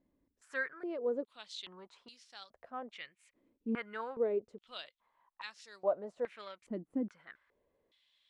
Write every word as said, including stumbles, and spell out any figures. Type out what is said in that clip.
Certainly it was a question which he felt conscience he had no right to put, after what Mister Phillips had said to him.